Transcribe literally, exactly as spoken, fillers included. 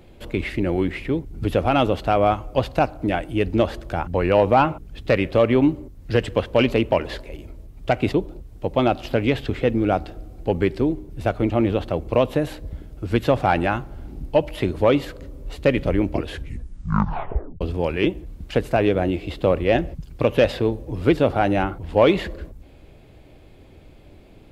W Świnoujściu wycofana została ostatnia jednostka bojowa z terytorium Rzeczypospolitej Polskiej. W taki sposób po ponad czterdziestu siedmiu lat pobytu zakończony został proces wycofania obcych wojsk z terytorium Polski. Pozwoli, przedstawię Pani historię procesu wycofania wojsk